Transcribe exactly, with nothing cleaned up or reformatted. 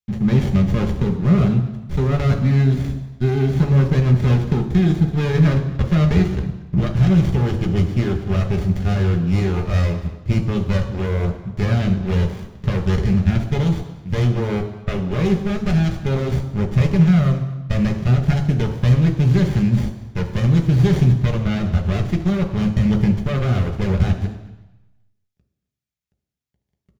information on source code run, so why not use the similar thing on source code too, since we already have a foundation? What, how many stories did we hear throughout this entire year of people that were down with COVID in hospitals? They were away from the hospitals, were taken home, and they contacted their family physicians. Their family physicians put them on hydroxychloroquine, and within twelve hours they were active.